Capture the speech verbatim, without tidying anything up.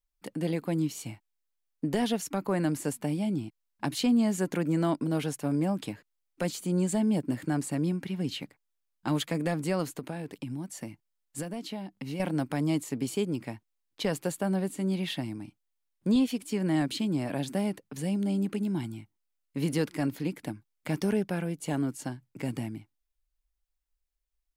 далеко не все. Даже в спокойном состоянии общение затруднено множеством мелких, почти незаметных нам самим привычек. А уж когда в дело вступают эмоции, задача верно понять собеседника часто становится нерешаемой. Неэффективное общение рождает взаимное непонимание, ведет к конфликтам, которые порой тянутся годами.